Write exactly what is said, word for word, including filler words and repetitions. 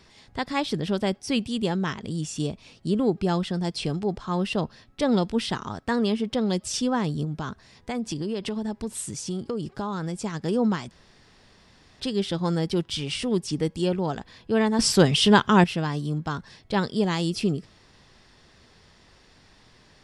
他开始的时候在最低点买了一些，一路飙升，他全部抛售，挣了不少，当年是挣了七万英镑。但几个月之后他不死心，又以高昂的价格又买，这个时候呢就指数级的跌落了，又让他损失了二十万英镑。这样一来一去，你